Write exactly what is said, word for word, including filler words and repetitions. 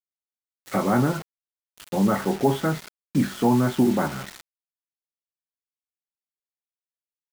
sabana, zonas rocosas y zonas urbanas.